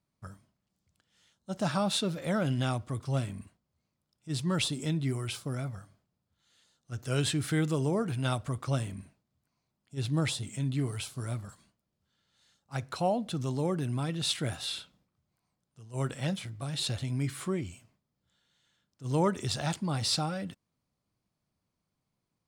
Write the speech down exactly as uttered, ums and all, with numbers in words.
Let the house of Aaron now proclaim, his mercy endures forever. Let those who fear the Lord now proclaim, his mercy endures forever. I called to the Lord in my distress. The Lord answered by setting me free. The Lord is at my side.